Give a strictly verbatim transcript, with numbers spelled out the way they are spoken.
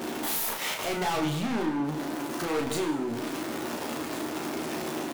And now you go and do